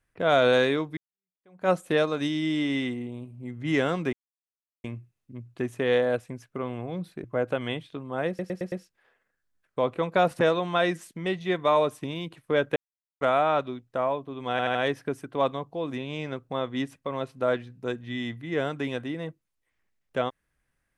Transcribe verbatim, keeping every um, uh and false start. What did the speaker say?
Cara, eu vi que tem um castelo ali em Vianden. Não sei se é assim que se pronuncia corretamente e tudo mais. Qual que é um castelo mais medieval, assim, que foi até decorado e tal, tudo mais, que é situado numa colina, com a vista para uma cidade da- de Vianden ali, né?